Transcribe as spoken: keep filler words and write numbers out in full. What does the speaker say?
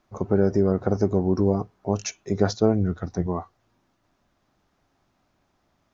Kooperatiba elkarteko burua, hots, ikastolen elkartekoa.